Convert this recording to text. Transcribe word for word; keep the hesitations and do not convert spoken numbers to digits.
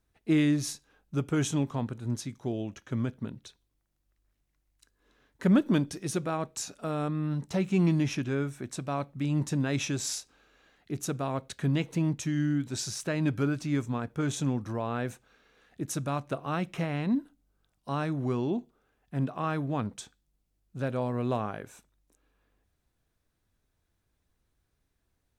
is the personal competency called commitment. Commitment is about um, taking initiative. It's about being tenacious. It's about connecting to the sustainability of my personal drive. It's about the I can, I will, and I want that are alive.